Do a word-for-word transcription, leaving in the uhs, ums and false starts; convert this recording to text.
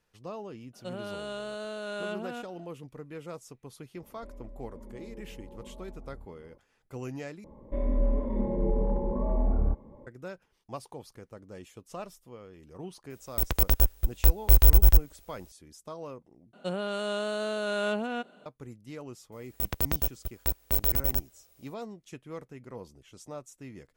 ждало и цивилизованно. Мы для начала можем пробежаться по сухим фактам коротко и решить, вот что это такое. Колониализм. Когда московское тогда еще царство или русское царство начало крупную экспансию и стало пределы своих этнических границ. Иван четвёртый Грозный, шестнадцатый век.